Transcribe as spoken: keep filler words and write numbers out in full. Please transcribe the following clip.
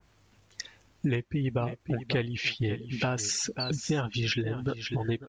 Les Pays-Bas ont qualifié Bas Vijverlden en